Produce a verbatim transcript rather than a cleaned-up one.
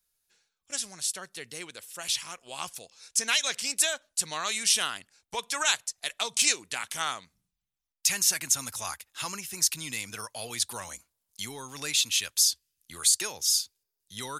Who doesn't want to start their day with a fresh, hot waffle? Tonight, La Quinta, tomorrow you shine. Book direct at L Q dot com. Ten seconds on the clock. How many things can you name that are always growing? Your relationships, your skills, your